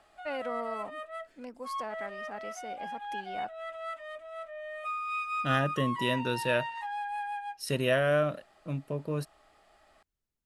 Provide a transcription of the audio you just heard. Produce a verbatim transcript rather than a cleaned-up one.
pero me gusta realizar ese, esa actividad. Ah, te entiendo, o sea, sería un poco